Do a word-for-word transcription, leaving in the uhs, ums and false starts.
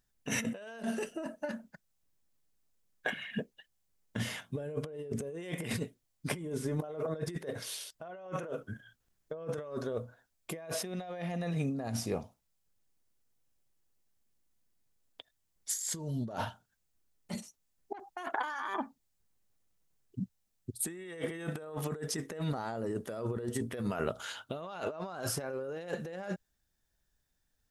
Bueno, pero yo te dije que, que yo soy malo con los chistes. Ahora otro, otro, otro. ¿Qué hace una vez en el gimnasio? Zumba. Sí, es que yo tengo puro chiste malo, yo tengo puro chiste malo. Vamos a, vamos a hacer algo. De- deja